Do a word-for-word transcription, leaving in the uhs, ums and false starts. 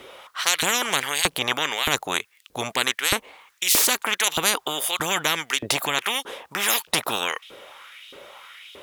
সাধাৰণ মানুহে কিনিব নোৱাৰাকৈ কোম্পানীটোৱে ইচ্ছাকৃতভাৱে ঔষধৰ দাম বৃদ্ধি কৰাটো বিৰক্তিকৰ।